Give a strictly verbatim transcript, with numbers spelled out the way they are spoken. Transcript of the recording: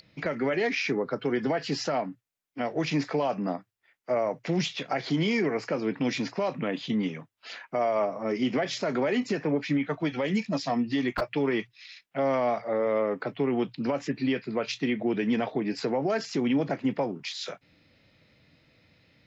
говорящего, который два часа очень складно, пусть ахинею рассказывает, но очень складную ахинею, и два часа говорить, это, в общем, никакой двойник, на самом деле, который, который вот двадцать лет и двадцать четыре года не находится во власти, у него так не получится.